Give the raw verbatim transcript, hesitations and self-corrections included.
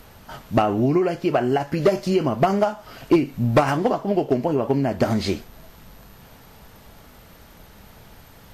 ba wolola ki ba lapida ki mabanga et bango ba comme ko comprendre ba comme na danger